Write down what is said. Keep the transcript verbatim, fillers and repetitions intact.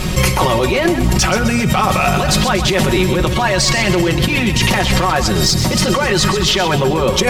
Hello again. Tony Barber. Let's play Jeopardy, where the players stand to win huge cash prizes. It's the greatest quiz show in the world. Jeopardy.